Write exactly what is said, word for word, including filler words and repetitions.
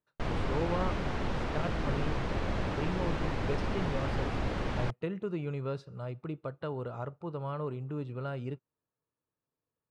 ஸ்லோவாக ஸ்டார்ட் பண்ணி bring out the best in yourself and tell to the universe நான் இப்படிப்பட்ட ஒரு அற்புதமான ஒரு இண்டிவிஜுவலாக இருக்கு